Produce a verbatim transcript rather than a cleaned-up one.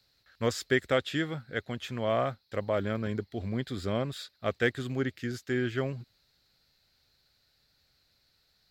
Nossa expectativa é continuar trabalhando ainda por muitos anos, até que os muriquis estejam